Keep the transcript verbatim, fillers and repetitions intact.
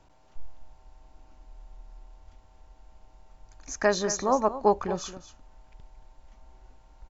скажи слово коклюш